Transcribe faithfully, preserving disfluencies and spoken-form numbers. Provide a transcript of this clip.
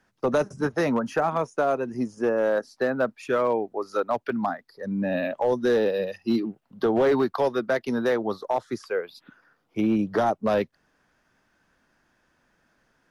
So that's the thing. When Shahar started, his uh, stand-up show was an open mic, and uh, all the he the way we called it back in the day was officers. He got like